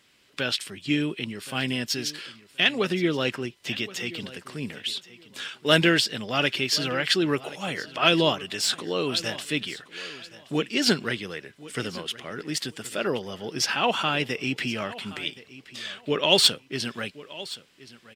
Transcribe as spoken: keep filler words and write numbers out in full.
best for you and your finances, and whether you're likely to get taken to the cleaners. Lenders, in a lot of cases, are actually required by law to disclose that figure. What isn't regulated, for the most part, at least at the federal level, is how high the A P R can be. What also isn't regulated